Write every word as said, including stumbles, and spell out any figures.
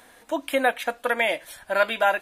पुष्य नक्षत्र में रविवार